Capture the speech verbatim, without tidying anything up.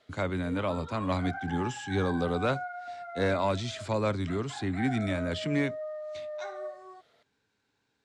Kaybedenlere Allah'tan rahmet diliyoruz. Yaralılara da e, acil şifalar diliyoruz sevgili dinleyenler. Şimdi